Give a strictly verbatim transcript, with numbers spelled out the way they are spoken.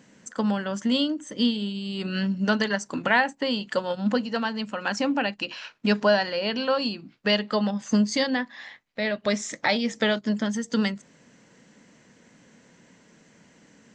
como los links y mm, dónde las compraste y como un poquito más de información para que yo pueda leerlo y ver cómo funciona. Pero pues ahí espero tu- entonces tu mensaje.